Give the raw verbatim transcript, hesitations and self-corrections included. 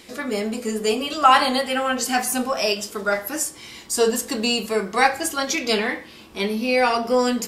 for men because they need a lot in it. They don't want to just have simple eggs for breakfast. So this could be for breakfast, lunch, or dinner. And here I'll go into